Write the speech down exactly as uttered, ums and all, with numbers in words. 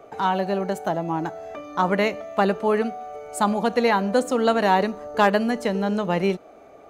ആളുകളുടെ സ്ഥലമാണ്. അവിടെ പലപ്പോഴും സമൂഹത്തിലെ അന്തസ്സുള്ളവരാരും കടന്നു ചെന്നെന്ന് വരില്ല.